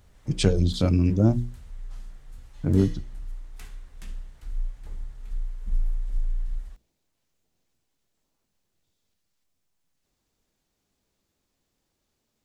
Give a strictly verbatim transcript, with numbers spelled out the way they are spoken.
üç ayın sonunda. Evet.